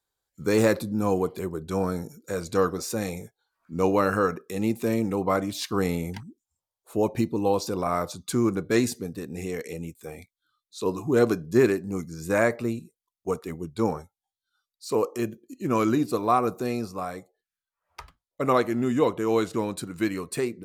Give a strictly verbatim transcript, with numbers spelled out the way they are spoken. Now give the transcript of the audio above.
They had to know what they were doing. As Dirk was saying, nobody heard anything. Nobody screamed. Four people lost their lives. The two in the basement didn't hear anything. So whoever did it knew exactly what they were doing. So it, you know, it leads to a lot of things like, I know like in New York, they always go into the videotape